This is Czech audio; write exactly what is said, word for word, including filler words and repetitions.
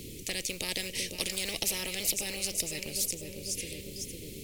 teda tím pádem odměnu a zároveň spojenou zodpovědnost.